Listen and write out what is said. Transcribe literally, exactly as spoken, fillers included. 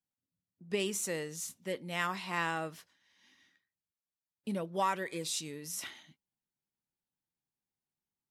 bases that now have, you know, water issues,